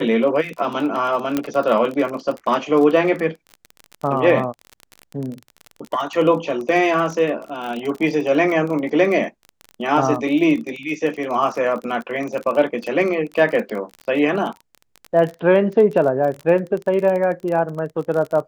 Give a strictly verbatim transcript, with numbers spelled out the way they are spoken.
ले लो भाई, अमन अमन के साथ राहुल भी, हम लोग सब पांच लोग हो जाएंगे फिर। हाँ समझे? हाँ। हम्म। तो पांचों लोग चलते हैं यहाँ से, यूपी से चलेंगे हम लोग, निकलेंगे यहाँ से हाँ दिल्ली, दिल्ली से फिर वहां से अपना ट्रेन से पकड़ के चलेंगे, क्या कहते हो? सही है ना? यार ट्रेन से ही चला जाए, ट्रेन से सही रहेगा कि यार मैं सोच रहा था